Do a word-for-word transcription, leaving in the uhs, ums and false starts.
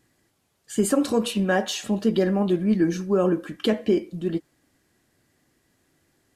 Ses cent trente-huit matchs font également de lui le joueur le plus capé de l'équipe.